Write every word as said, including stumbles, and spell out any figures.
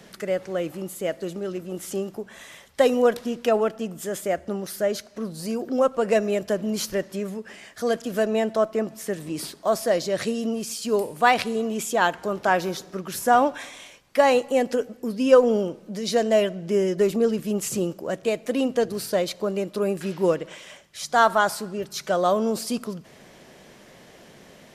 Decreto-Lei vinte e sete barra dois mil e vinte e cinco tem um artigo, que é o artigo dezassete, número seis, que produziu um apagamento administrativo relativamente ao tempo de serviço. Ou seja, reiniciou, vai reiniciar contagens de progressão. Quem entre o dia um de janeiro de dois mil e vinte e cinco até trinta de seis, quando entrou em vigor, estava a subir de escalão num ciclo de